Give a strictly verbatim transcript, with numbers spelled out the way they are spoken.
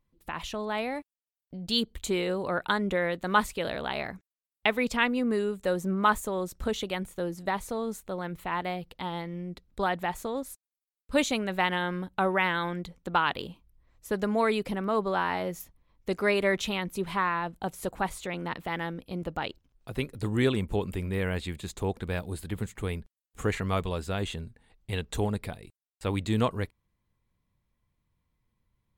fascial layer, deep to or under the muscular layer. Every time you move, those muscles push against those vessels, the lymphatic and blood vessels, pushing the venom around the body. So the more you can immobilize, the greater chance you have of sequestering that venom in the bite. I think the really important thing there, as you've just talked about, was the difference between pressure immobilization and a tourniquet. So we do not recommend